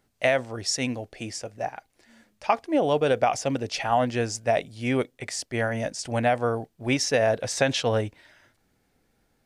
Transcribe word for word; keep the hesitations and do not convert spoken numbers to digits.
every single piece of that. Talk to me a little bit about some of the challenges that you experienced whenever we said, essentially,